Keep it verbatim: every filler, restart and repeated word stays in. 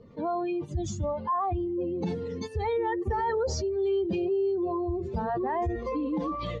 头一次说爱你，虽然在我心里你无法代替。